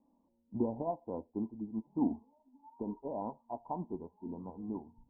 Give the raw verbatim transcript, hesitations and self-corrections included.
Der Herrscher stimmte diesem zu, denn er erkannte das Dilemma im Nu.